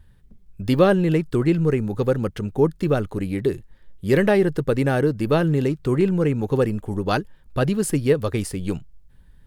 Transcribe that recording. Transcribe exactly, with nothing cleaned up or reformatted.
திவால்நிலைத் தொழில்முறை முகவர் மற்றும் கோட்திவால் குறியீடு இரண்டாயிரத்து பதினாறு திவால்நிலை தொழில்முறை முகவரின் குழுவால் பதிவு செய்ய வகை செய்யும்.